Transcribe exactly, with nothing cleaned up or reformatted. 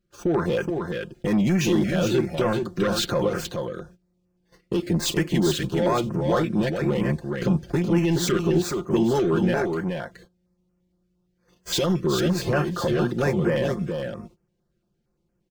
forehead, forehead and usually has a dark breast color. A conspicuous broad white neck ring completely encircles the lower neck. Some birds have colored leg band.